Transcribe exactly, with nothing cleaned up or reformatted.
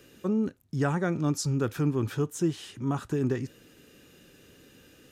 Jahrgang neunzehnhundertfünfundvierzig machte in der